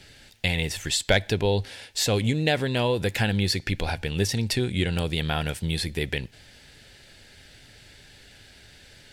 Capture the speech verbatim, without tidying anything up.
and it's respectable. So you never know the kind of music people have been listening to. You don't know the amount of music they've been